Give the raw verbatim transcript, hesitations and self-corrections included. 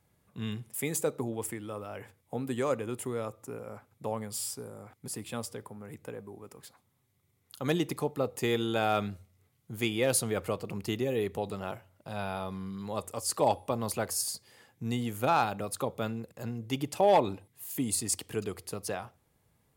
Mm. Finns det ett behov att fylla där? Om det gör det, då tror jag att eh, dagens eh, musiktjänster kommer att hitta det behovet också. Ja, men lite kopplat till eh, V R som vi har pratat om tidigare i podden här. Um, och att, att skapa någon slags ny värld och att skapa en, en digital fysisk produkt så att säga.